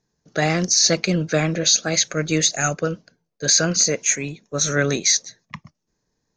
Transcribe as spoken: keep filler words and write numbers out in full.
The band's second Vanderslice-produced album, "The Sunset Tree", was released.